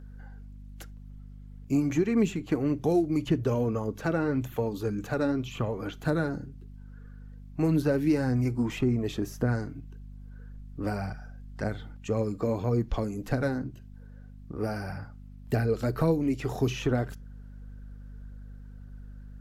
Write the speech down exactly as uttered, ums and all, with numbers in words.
اینجوری میشه که اون قومی که داناترند، فاضلترند، شاعرترند، منزوی هن، یه گوشه‌ای نشستند و در جایگاه های پایین ترند و دلغکانی که خوشرقت